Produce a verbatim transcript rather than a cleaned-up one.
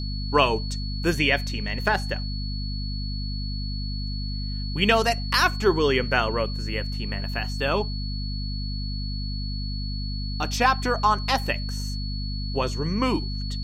wrote the Z F T Manifesto. We know that after William Bell wrote the Z F T Manifesto, a chapter on ethics was removed